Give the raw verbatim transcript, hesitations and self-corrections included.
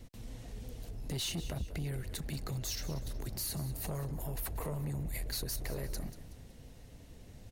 The ship appeared to be constructed with some form of chromium exoskeleton.